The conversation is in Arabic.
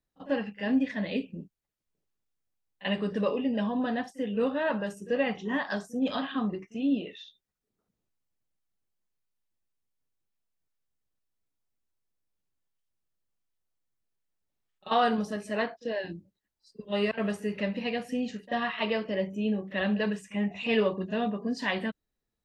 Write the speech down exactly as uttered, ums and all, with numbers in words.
طرف الكلام دي خنقتني. انا كنت بقول ان هما نفس اللغة، بس طلعت لا، الصيني ارحم بكتير. اه المسلسلات صغيرة، بس كان في حاجة صيني شفتها حاجة وتلاتين والكلام ده، بس كانت حلوة، كنت ما بكونش عايزاها.